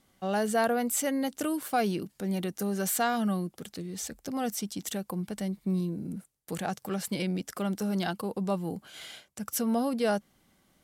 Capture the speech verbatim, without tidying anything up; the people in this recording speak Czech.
ale zároveň se netroufají úplně do toho zasáhnout, protože se k tomu necítí třeba kompetentní, v pořádku vlastně i mít kolem toho nějakou obavu. Tak co mohou dělat?